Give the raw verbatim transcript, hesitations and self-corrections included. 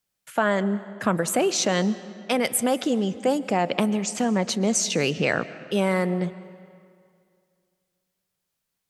fun conversation. And it's making me think of, and there's so much mystery here, in